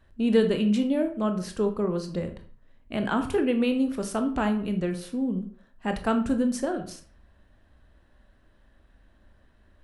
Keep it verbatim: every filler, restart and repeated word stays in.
Neither the engineer nor the stoker was dead, and after remaining for some time in their swoon, had come to themselves.